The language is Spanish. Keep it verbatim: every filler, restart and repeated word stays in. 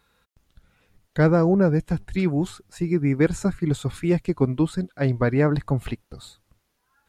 Cada una de estas tribus sigue diversas filosofías que conducen a invariables conflictos.